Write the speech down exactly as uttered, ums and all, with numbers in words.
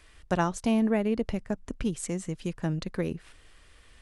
but I'll stand ready to pick up the pieces if you come to grief.